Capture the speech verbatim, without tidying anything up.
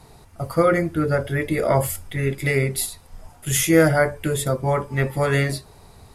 According to the Treaty of Tilsit, Prussia had to support Napoleon's